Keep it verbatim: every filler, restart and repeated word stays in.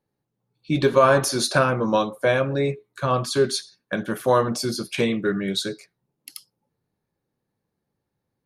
He divides his time among family, concerts, and performances of chamber music.